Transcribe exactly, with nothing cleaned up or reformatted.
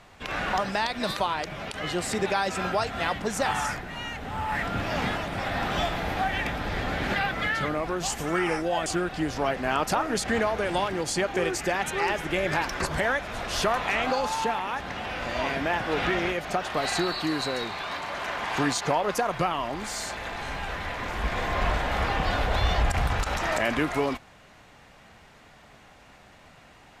are magnified, as you'll see the guys in white now possess. Turnovers three to one. Syracuse right now. Top of your screen all day long, you'll see updated stats as the game happens. Parrott, sharp angle shot, and that will be, if touched by Syracuse, a freeze call. It's out of bounds. And Duke will